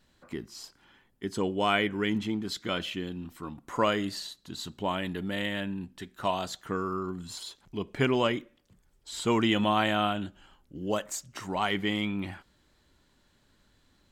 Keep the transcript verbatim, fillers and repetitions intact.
It's, it's a wide-ranging discussion from price to supply and demand to cost curves, lepidolite, sodium ion, what's driving